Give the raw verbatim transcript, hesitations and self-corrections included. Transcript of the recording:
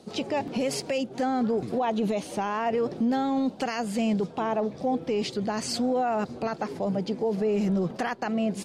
respeitando o adversário, não trazendo para o contexto da sua plataforma de governo tratamentos